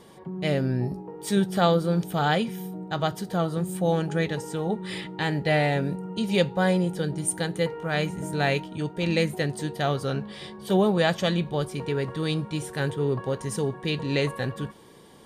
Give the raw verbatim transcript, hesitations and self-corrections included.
um two thousand five, about two thousand four hundred or so, and um if you're buying it on discounted price, it's like you'll pay less than two thousand. So when we actually bought it, they were doing discount when we bought it, so we paid less than two